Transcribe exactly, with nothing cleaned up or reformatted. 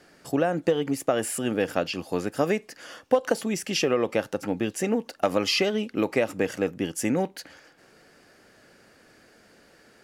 חולן פרק מספר עשרים ואחת של חוזק חבית, פודקאסט וויסקי שלא לוקח את עצמו ברצינות, אבל שרי לוקח בהחלט ברצינות.